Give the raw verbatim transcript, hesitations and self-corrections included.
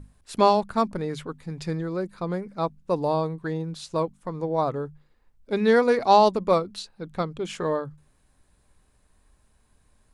Small companies were continually coming up the long green slope from the water, and nearly all the boats had come to shore.